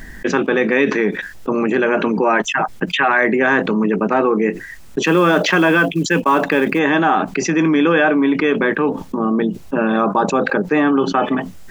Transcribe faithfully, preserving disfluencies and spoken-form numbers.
साल पहले गए थे, तो मुझे लगा तुमको अच्छा अच्छा आइडिया है, तुम मुझे बता दोगे। तो चलो, अच्छा लगा तुमसे बात करके, है ना। किसी दिन मिलो यार, मिल के बैठो, मिल बात बात करते हैं हम लोग साथ में।